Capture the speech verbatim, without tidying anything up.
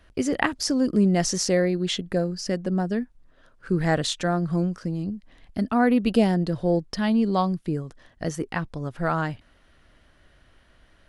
"Is it absolutely necessary we should go?" said the mother, who had a strong home-clinging, and already began to hold tiny Longfield as the apple of her eye.